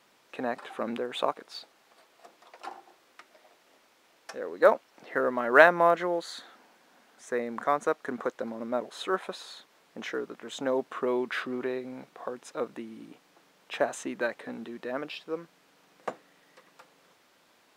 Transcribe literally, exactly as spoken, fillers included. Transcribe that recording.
connect from their sockets. There we go. Here are my RAM modules. Same concept, can put them on a metal surface. Ensure that there's no protruding parts of the chassis that can do damage to them.